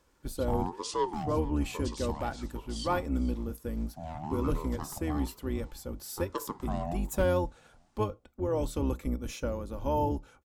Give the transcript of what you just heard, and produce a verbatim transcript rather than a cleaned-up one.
episode, we probably should go back because we're right in the middle of things. We're looking at Series three, Episode six in detail, but we're also looking at the show as a whole.